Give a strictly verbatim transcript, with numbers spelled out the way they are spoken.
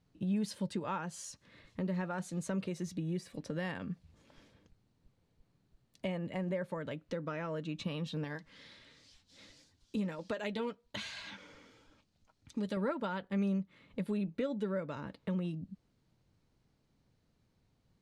useful to us and to have us in some cases be useful to them. And and therefore, like, their biology changed and their, you know, but I don't, with a robot, I mean, if we build the robot and we